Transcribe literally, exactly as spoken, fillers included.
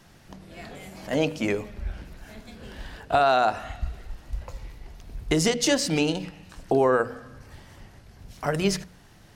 Thank you. Uh, is it just me, or are these